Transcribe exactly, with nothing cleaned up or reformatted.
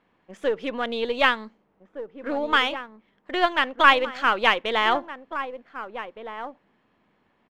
หนังสือพิมพ์วันนี้หรือยังรู้ไหมเรื่องนั้นกลายเป็นข่าวใหญ่ไปแล้วเรื่องนั้นกลายเป็นข่าวใหญ่ไปแล้ว